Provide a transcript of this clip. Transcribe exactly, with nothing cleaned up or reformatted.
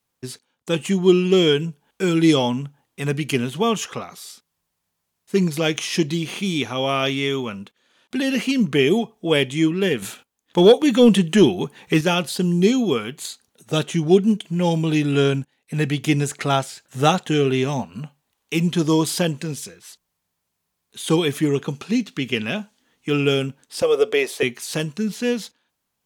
that you will learn early on in a beginner's Welsh class. Things like shwd i chi, how are you, and ble ydych chi'n byw, where do you live? But what we're going to do is add some new words that you wouldn't normally learn in a beginner's class that early on into those sentences. So if you're a complete beginner, you'll learn some of the basic sentences,